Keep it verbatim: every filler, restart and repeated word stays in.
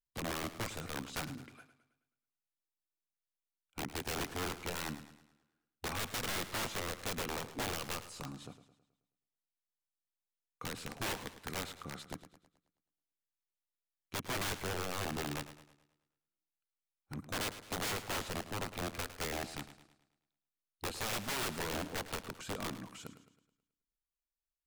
Tämä on osa Adam Sandler. Hän piteli kulkeen ja haperoi toisella kädellä alavatsansa. Kaisa huokotti raskaasti. Kipulaiteella aivilla. Hän kuretti valkoisen purkin käteensä ja sai valvojan opetuksi annoksen.